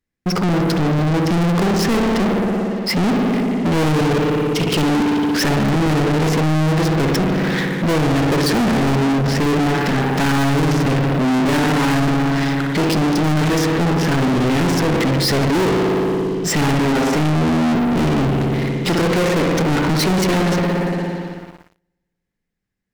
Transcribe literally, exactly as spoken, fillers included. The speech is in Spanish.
Como todo el mundo tiene un concepto, ¿sí? De, de que, o sea, no debe ser un respeto de una persona, de ser maltratado, de ser cuidado, de que no tiene una responsabilidad sobre un ser vivo. O sea, lo hacen, eh, yo creo que es tomar conciencia de